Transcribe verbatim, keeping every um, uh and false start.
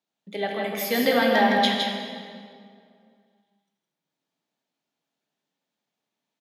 de la conexión de banda ancha.